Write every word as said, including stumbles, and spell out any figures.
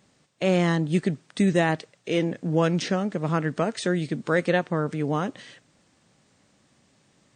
And you could do that in one chunk of a hundred bucks, or you could break it up however you want.